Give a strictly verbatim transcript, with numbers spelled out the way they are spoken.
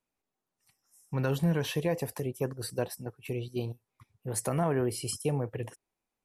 Мы должны расширять авторитет государственных учреждений и восстанавливать системы предотвращения.